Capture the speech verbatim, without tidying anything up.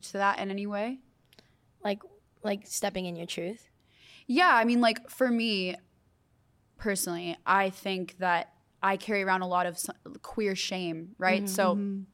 to that in any way? Like, like stepping in your truth? Yeah, I mean, like for me personally, I think that I carry around a lot of queer shame, right? Mm-hmm. So